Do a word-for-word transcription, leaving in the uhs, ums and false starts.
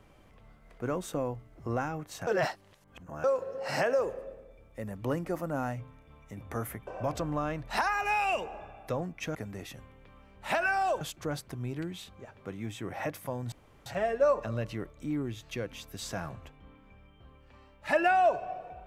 but also loud sounds. Oh, hello! In a blink of an eye, in perfect bottom line. Hello! Don't check condition. Hello! Just trust the meters, yeah. but use your headphones. Hello! And let your ears judge the sound. Hello!